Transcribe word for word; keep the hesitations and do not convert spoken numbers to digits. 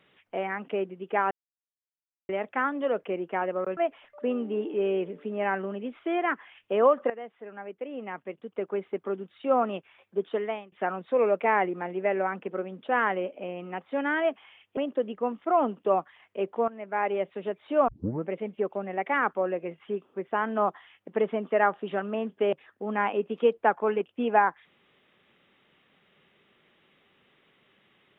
è anche dedicato Arcangelo, che ricade proprio quindi eh, finirà lunedì sera, e oltre ad essere una vetrina per tutte queste produzioni d'eccellenza non solo locali ma a livello anche provinciale e nazionale, momento di confronto eh, con varie associazioni, per esempio con la Capol, che sì, quest'anno presenterà ufficialmente una etichetta collettiva